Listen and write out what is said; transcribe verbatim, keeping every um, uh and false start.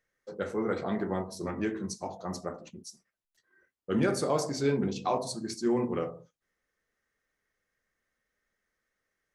erfolgreich angewandt, sondern ihr könnt es auch ganz praktisch nutzen. Bei mir hat es so ausgesehen, wenn ich Autosuggestion oder